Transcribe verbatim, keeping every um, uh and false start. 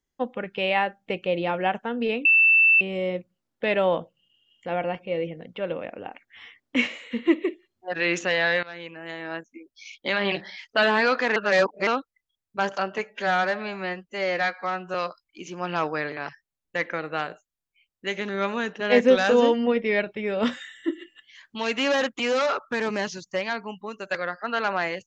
porque ella te quería hablar también, eh, pero la verdad es que yo dije, no, yo le voy a hablar. Me risa, ya me imagino, ya me imagino. Me imagino. ¿Sabes algo que recuerdo bastante claro en mi mente era cuando hicimos la huelga? ¿Te acordás? De que no íbamos a entrar a Eso estuvo clase. muy divertido. Muy divertido, pero me asusté en algún punto. ¿Te acuerdas cuando la maestra